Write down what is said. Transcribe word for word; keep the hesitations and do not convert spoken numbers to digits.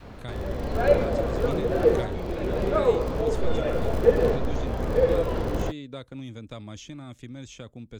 Cai. Bine? Cai. Cai. Și dacă nu inventam mașina, am fi mers și acum pe